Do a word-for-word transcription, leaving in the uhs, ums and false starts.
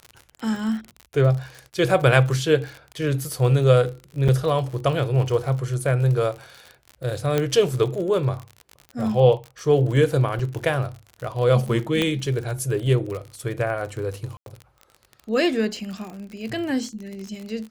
啊，对吧？就是他本来不是，就是自从那个那个特朗普当选总统之后，他不是在那个呃，相当于政府的顾问嘛，然后说五月份马上就不干了，然后要回归这个他自己的业务了，所以大家觉得挺好的。我也觉得挺好，你别跟他以前就